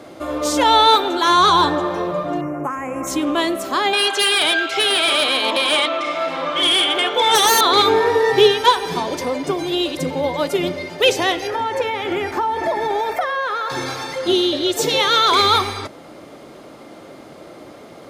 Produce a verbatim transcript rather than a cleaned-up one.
声浪，百姓们才见天日光。李莽号称忠义救国君，为什么今日口不放一枪？